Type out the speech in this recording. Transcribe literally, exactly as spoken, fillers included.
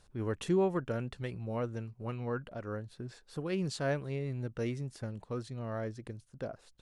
We were too overdone to make more than one-word utterances, so waiting silently in the blazing sun, closing our eyes against the dust.